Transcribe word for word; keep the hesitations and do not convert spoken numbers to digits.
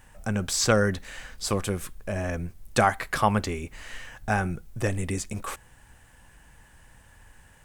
an absurd sort of um, dark comedy, um, then it is incredible.